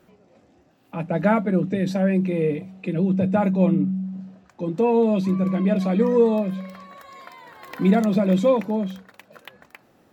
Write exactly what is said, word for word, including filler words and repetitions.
hasta acá, pero ustedes saben que, que nos gusta estar con, con todos, intercambiar saludos, mirarnos a los ojos.